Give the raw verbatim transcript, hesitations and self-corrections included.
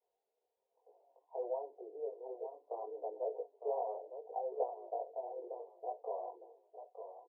I want to hear music from the next floor. I want that music echo, echo.